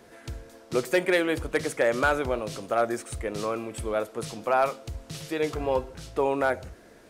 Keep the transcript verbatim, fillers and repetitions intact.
Lo que está increíble de Discoteca es que además de, bueno, encontrar discos que no en muchos lugares puedes comprar, tienen como toda una